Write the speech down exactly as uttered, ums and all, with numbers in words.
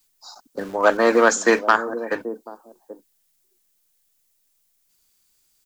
المغنية دي مثلت مع أحمد حلمي.